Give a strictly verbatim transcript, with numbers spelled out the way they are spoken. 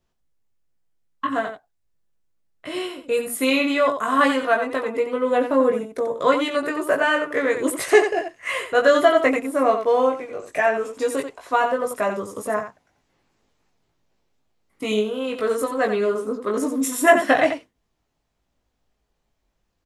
Ajá. ¿En serio? Ay, el ramen también tengo un lugar favorito. Oye, ¿no te gusta nada de lo que me gusta? ¿No te gustan los taquitos a vapor ni los caldos? Yo soy fan de los caldos, o sea, sí, por eso somos amigos, por eso somos a traer.